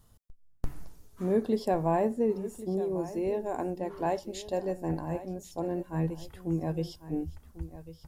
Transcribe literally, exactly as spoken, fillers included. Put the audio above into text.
Möglicherweise ließ Niuserre an der gleichen Stelle sein eigenes Sonnenheiligtum errichten.